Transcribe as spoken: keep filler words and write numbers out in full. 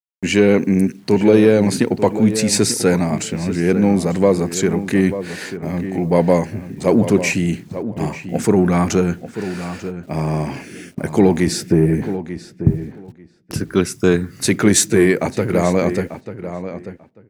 že tohle je vlastně opakující se scénář, no, že jednou za dva, za tři roky Kulbaba zaútočí na offroadáře, a ekologisty, cyklisty, cyklisty a tak dále a tak, a tak dále a tak.